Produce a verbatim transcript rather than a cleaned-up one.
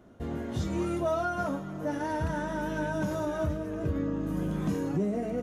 She walked down, yeah.